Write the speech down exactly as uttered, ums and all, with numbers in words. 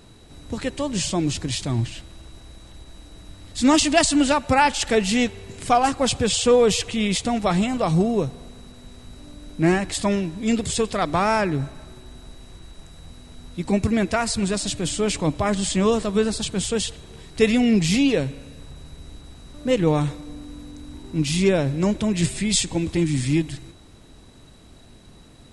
Porque todos somos cristãos. Se nós tivéssemos a prática de falar com as pessoas que estão varrendo a rua, né, que estão indo para o seu trabalho, e cumprimentássemos essas pessoas com a paz do Senhor, talvez essas pessoas teriam um dia melhor, um dia não tão difícil como tem vivido.